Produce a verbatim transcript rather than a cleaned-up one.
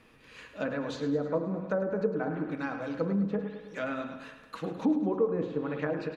અને ઓસ્ટ્રેલિયા પગ મૂકતા હોય તો જે પ્લાન્યું કે ના વેલકમિંગ છે, ખૂબ મોટો દેશ છે મને ખ્યાલ છે